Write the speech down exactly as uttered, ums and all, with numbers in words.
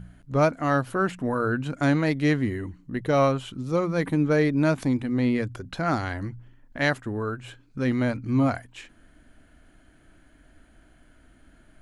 But our first words I may give you, because though they conveyed nothing to me at the time, afterwards they meant much.